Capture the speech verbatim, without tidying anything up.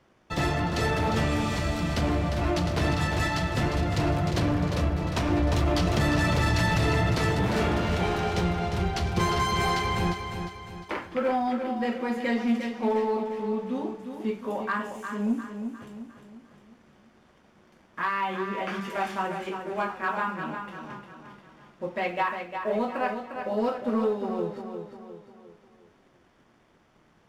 Pronto, depois que a gente colou tudo, ficou assim. Aí a gente vai fazer o acabamento. Vou pegar outra, outro,